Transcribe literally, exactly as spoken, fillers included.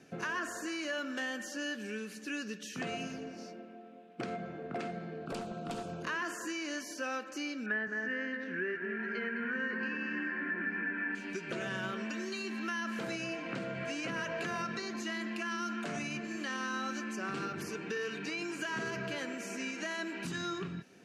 I see a mansard roof through the trees. I see a salty message written in the eaves. The ground beneath my feet, the hot garbage and concrete. Now the tops of buildings, I can see them too.